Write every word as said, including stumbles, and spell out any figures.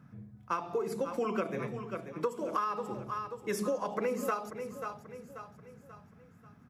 आपको इसको फुल कर देना है। दोस्तों आप इसको अपने हिसाब से